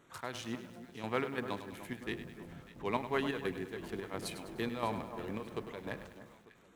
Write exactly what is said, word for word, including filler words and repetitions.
fragile, et on va le mettre dans une fusée pour l'envoyer avec des accélérations énormes vers une autre planète,